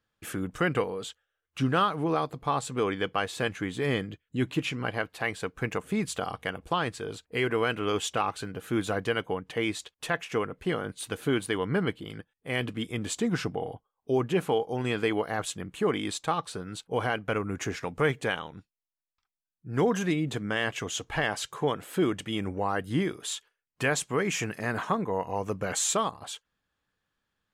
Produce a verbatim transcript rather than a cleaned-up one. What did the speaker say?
food printers. Do not rule out the possibility that by century's end, your kitchen might have tanks of printer feedstock and appliances able to render those stocks into foods identical in taste, texture, and appearance to the foods they were mimicking, and to be indistinguishable, or differ only if they were absent impurities, toxins, or had better nutritional breakdown. Nor do they need to match or surpass current food to be in wide use. Desperation and hunger are the best sauce.